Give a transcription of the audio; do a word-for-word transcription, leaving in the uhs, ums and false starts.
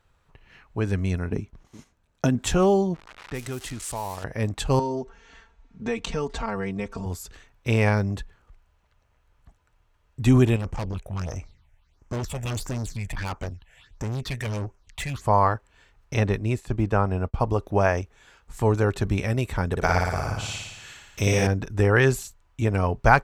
with immunity. Until they go too far, until they kill Tyre Nichols and do it in a public way. Both of those things need to happen. They need to go too far, and it needs to be done in a public way for there to be any kind of backlash. And there is, you know, back